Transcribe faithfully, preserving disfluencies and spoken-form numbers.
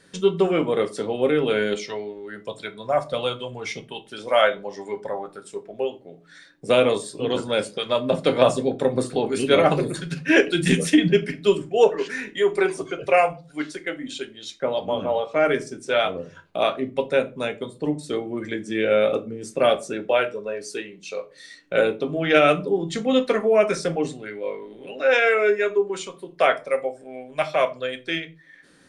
До, до виборів це говорили, що їм потрібна нафта, але я думаю, що тут Ізраїль може виправити цю помилку. Зараз ну, рознести на нафтогазову промисловість ну, Ірану, тоді ціни підуть вгору. І, в принципі, Трамп цікавіше, ніж Камала Харріс, і ця а, імпотентна конструкція у вигляді адміністрації Байдена і все інше. Е, тому я, ну, чи буде торгуватися, можливо. Але я думаю, що тут так, треба нахабно йти.